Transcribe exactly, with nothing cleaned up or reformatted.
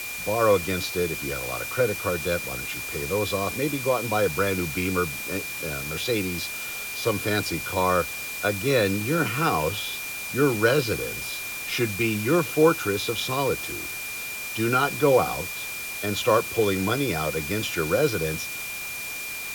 borrow against it. If you have a lot of credit card debt, why don't you pay those off? Maybe go out and buy a brand new Beamer, uh, Mercedes, some fancy car. Again, your house, your residence, should be your fortress of solitude. Do not go out and start pulling money out against your residence